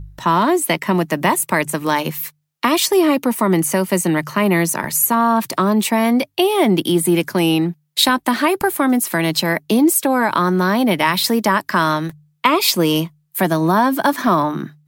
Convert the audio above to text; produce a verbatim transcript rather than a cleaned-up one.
Paws that come with the best parts of life. Ashley high-performance sofas and recliners are soft, on-trend, and easy to clean. Shop the high-performance furniture in-store or online at ashley dot com. Ashley, for the love of home.